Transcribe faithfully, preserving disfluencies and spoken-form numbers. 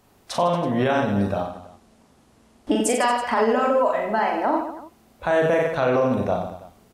천 위안입니다. 이 지갑 달러로 얼마예요? 팔백 달러입니다.